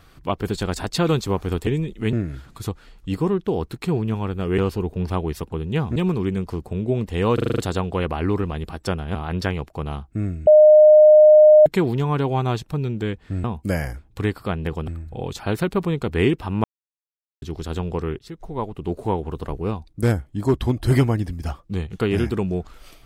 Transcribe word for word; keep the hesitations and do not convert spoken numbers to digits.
앞에서 제가 자취하던 집 앞에서 대리는 웬 음. 그래서 이거를 또 어떻게 운영하려나 외여서로 공사하고 있었거든요. 왜냐면 우리는 그 공공 대여 자전거의 말로를 많이 봤잖아요. 안장이 없거나. 음. 이렇게 운영하려고 하나 싶었는데 음. 어, 네. 브레이크가 안 되거나 음. 어, 잘 살펴보니까 매일 밤만 가지고 자전거를 싣고 가고 또 놓고 가고 그러더라고요. 네, 이거 돈 되게 많이 듭니다. 네, 그러니까 예를 네. 들어 뭐